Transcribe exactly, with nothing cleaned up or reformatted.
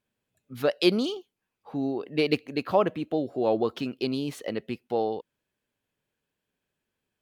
The ini who they, they they call the people who are working inis and the people